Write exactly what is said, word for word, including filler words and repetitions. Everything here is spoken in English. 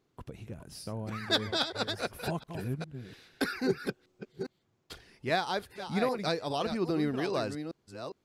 But he got so angry. Fuck, dude. Yeah, I've you know I, a lot of people don't even realize Zelda